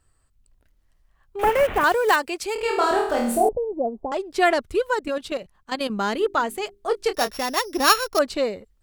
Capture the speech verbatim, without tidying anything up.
મને સારું લાગે છે કે મારો કન્સલ્ટિંગ વ્યવસાય ઝડપથી વધ્યો છે અને મારી પાસે ઉચ્ચ કક્ષાના ગ્રાહકો છે.